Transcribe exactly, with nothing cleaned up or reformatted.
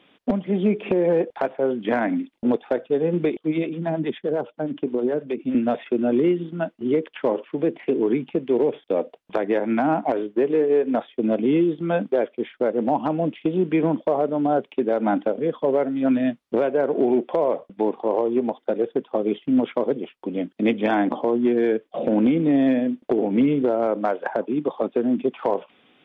اون چیزی که پس از جنگ متفکرین به روی این اندیشه رفتن که باید به این ناسیونالیسم یک چارچوب تئوریک درست داد، وگرنه از دل ناسیونالیسم در کشور ما همون چیزی بیرون خواهد آمد که در منطقه خاورمیانه و در اروپا برهه‌های مختلف تاریخی مشاهدش بودیم، یعنی جنگ‌های خونین قومی و مذهبی به خاطر اینکه چارچوب